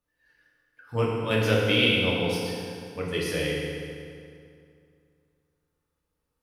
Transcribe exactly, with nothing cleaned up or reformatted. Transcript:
What ends up being almost what do they say?